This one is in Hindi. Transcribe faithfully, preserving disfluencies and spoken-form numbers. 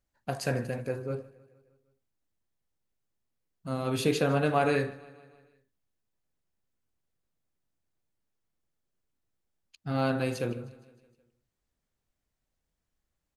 अच्छा नहीं था इनका इस बार। अ, अभिषेक शर्मा ने मारे। हाँ नहीं चल रहा।